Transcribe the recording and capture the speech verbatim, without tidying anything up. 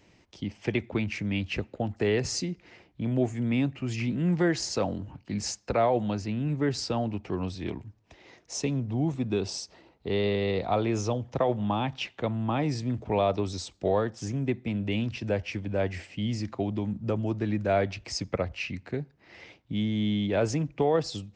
que frequentemente acontece em movimentos de inversão, aqueles traumas em inversão do tornozelo. Sem dúvidas, é a lesão traumática mais vinculada aos esportes, independente da atividade física ou do, da modalidade que se pratica. E as entorses do